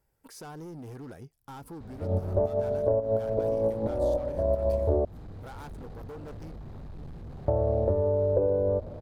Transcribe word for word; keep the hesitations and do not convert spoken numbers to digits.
नक्साले नेहरूलाई आफू विरुद्ध अदालतको कारबाही एउटा षड्यन्त्र थियो र आफ्नो पदोन्नति